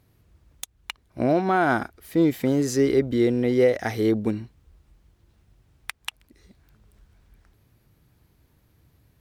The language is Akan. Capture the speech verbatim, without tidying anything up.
Nwoma a mfimfini dze ebien no yɛ ahabun.